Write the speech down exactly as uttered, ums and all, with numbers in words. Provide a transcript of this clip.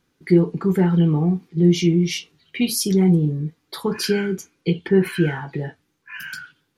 Gouvernement le juge pusillanime, trop tiède et peu fiable.